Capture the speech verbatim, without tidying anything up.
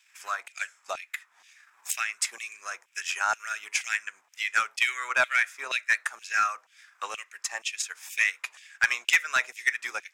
like a, like fine-tuning like the genre you're trying to, you know, do or whatever. I feel like that comes out a little pretentious or fake. I mean, given like if you're going to do like a